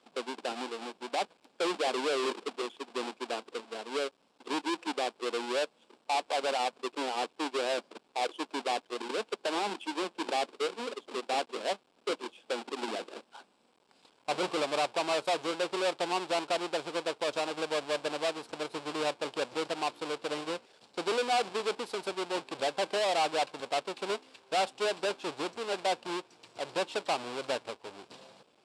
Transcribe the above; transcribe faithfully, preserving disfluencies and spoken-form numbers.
सभी शामिल होने की बात कही जा रही है, एक बेसिक देने की बात कही जा रही है, रिव्यू की बात हो रही है। आप अगर आप देखें आरसू जो है आरसू की बात हो रही है, तो तमाम चीजों की बात हो रही है, उसके बाद जो है तो डिसीजन को लिया जाएगा। हाँ बिल्कुल अमर, आपका हमारे साथ जुड़ने के लिए और तमाम जानकारी दर्शकों तक पहुंचाने के लिए बहुत बहुत धन्यवाद। इस खबर से जुड़ी हर पल की अपडेट हम आपसे लेते रहेंगे। तो दिल्ली में आज बीजेपी संसदीय बोर्ड की बैठक है और आगे आपको बताते चले राष्ट्रीय अध्यक्ष जेपी नड्डा की अध्यक्षता में यह बैठक होगी।